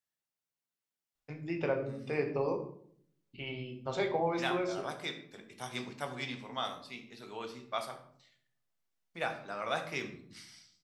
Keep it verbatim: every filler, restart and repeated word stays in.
literalmente de todo. Y no sé, ¿cómo ves tú Mirá, la eso? verdad es que te- estás bien, estás muy bien informado, sí, eso que vos decís pasa. Mirá, la verdad es que